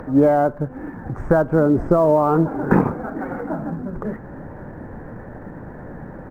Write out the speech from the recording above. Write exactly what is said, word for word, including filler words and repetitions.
yet, et cetera, and so on.